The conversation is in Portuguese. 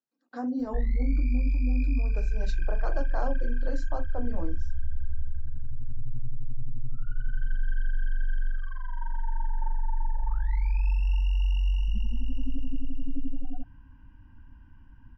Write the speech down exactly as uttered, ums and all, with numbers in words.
Caminhão, muito, muito, muito, muito. Assim, acho que para cada carro tem três, quatro caminhões.